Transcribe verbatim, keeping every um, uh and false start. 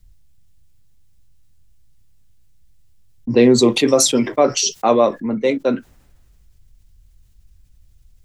Und denke so, okay, was für ein Quatsch. Aber man denkt dann